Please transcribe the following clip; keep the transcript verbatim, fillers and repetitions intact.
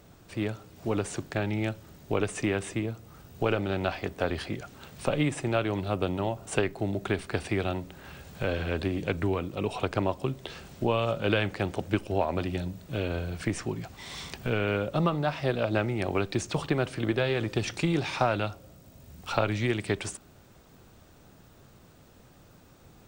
ولا السكانية ولا السياسية ولا من الناحية التاريخية. فأي سيناريو من هذا النوع سيكون مكلف كثيرا للدول الأخرى كما قلت، ولا يمكن تطبيقه عمليا في سوريا. أما من الناحية الإعلامية والتي استخدمت في البداية لتشكيل حالة خارجية لكي تستخدم